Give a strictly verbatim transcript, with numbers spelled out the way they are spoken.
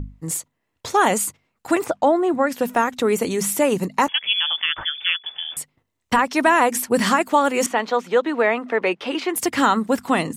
Plus, Quince only works with factories that use safe and ethical. Pack your bags with high-quality essentials you'll be wearing for vacations to come with Quince.